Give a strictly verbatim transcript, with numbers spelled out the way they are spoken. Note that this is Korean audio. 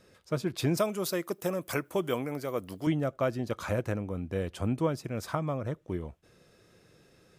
사실 진상조사의 끝에는 발포 명령자가 누구이냐까지 이제 가야 되는 건데 전두환 씨는 사망을 했고요.